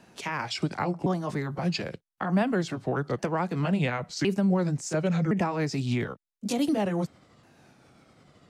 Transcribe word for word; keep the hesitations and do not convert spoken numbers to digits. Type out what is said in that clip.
cash without going over your budget. Our members report that the Rocket Money app saved them more than seven hundred dollars a year. Getting better with